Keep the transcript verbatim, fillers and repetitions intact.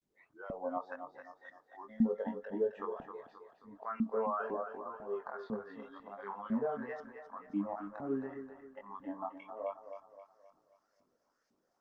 Ya, bueno, se nos cumpliendo treinta y ocho años. En cuanto al volumen de casos de barrios vulnerables, continúa estable, hemos diagnosticado